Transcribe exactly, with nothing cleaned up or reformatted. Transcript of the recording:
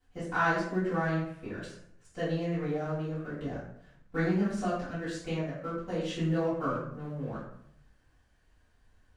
His eyes were dry and fierce, studying the reality of her death, bringing himself to understand that her place should know her no more.